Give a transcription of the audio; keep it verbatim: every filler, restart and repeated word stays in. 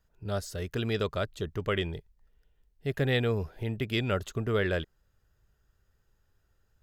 నా సైకిల్ మీదొక చెట్టు పడింది, ఇక నేను ఇంటికి నడుచుకుంటూ వెళ్ళాలి.